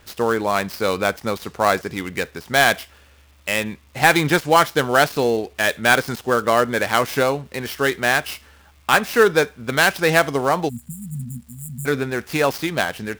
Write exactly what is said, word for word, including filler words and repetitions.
storyline, so that's no surprise that he would get this match. And having just watched them wrestle at Madison Square Garden at a house show in a straight match, I'm sure that the match they have at the Rumble is better than their T L C match. And their